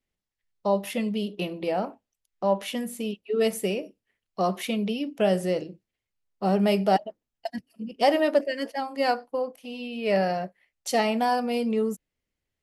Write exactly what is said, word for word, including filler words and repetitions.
Option B India, option C USA, option D Brazil. और मैं एक बार बताना चाहूंगी- अरे मैं बताना चाहूंगी आपको कि अ, चाइना में न्यूज